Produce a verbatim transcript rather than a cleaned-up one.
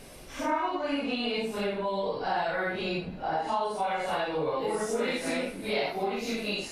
Probably the inflatable, uh, or the uh, tallest water slide in the world. It's forty-two, yeah, forty-two feet